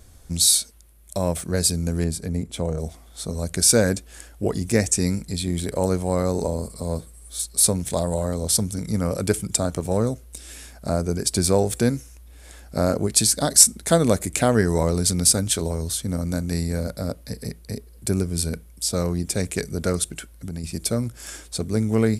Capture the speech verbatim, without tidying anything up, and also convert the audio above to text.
of resin there is in each oil. So like I said, what you're getting is usually olive oil or, or sunflower oil or something, you know, a different type of oil uh, that it's dissolved in, uh, which is kind of like a carrier oil is an essential oils, you know, and then the uh, uh, it, it delivers it. So you take it, the dose beneath your tongue, sublingually,